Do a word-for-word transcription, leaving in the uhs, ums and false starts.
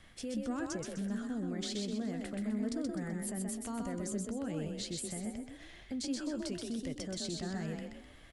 He had brought it from the home where she had lived when her little grandson's father was a boy, she said, and she hoped to keep it till she died.